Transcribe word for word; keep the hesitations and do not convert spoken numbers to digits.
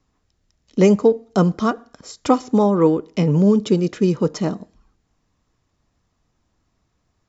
Lengkok Empat, Strathmore Road and Moon twenty three Hotel.